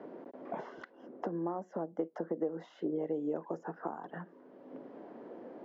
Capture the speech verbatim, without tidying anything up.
Tommaso ha detto che devo scegliere io cosa fare.